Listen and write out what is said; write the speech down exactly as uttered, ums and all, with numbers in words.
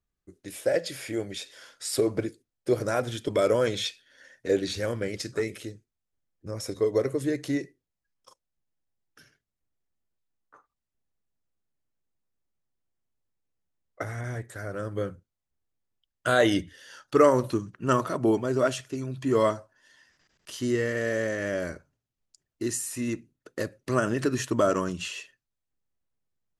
de sete filmes sobre tornado de tubarões, eles realmente têm que. Nossa, agora que eu vi aqui. Ai, caramba. Aí, pronto. Não, acabou. Mas eu acho que tem um pior, que é esse é Planeta dos Tubarões.